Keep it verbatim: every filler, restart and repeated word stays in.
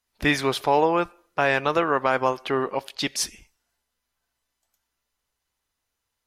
This was followed by another revival tour of Gypsy.